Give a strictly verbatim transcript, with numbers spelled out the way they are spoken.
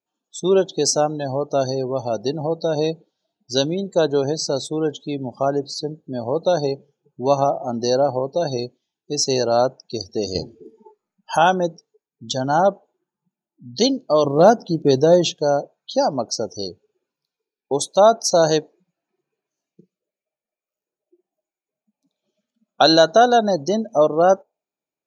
सूरज के सामने होता है वह दिन होता है, ज़मीन का जो हिस्सा सूरज की मुखालिफ सिमत में होता है वह अंधेरा होता है, इसे रात कहते हैं। हामिद, जनाब, दिन और रात की पैदाइश का क्या मकसद है? उस्ताद साहिब, अल्लाह ताला ने दिन और रात